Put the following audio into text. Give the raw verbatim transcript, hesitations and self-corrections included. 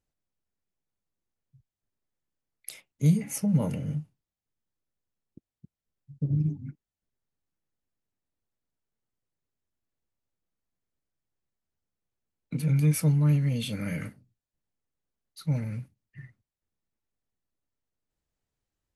え、そうなの？うん。全然そんなイメージないよ。そうなの？